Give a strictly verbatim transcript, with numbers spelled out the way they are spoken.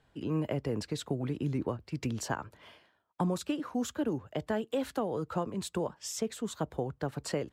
af danske skoleelever, de deltager. Og måske husker du, at der i efteråret kom en stor sexhusrapport, der fortalte